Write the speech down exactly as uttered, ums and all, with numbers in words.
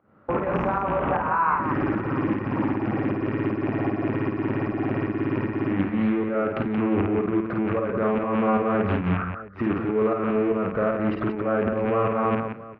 Aqui no rodo tu vai dar uma mamadinha. Se for lá no altar, isso vai dar uma mamadinha.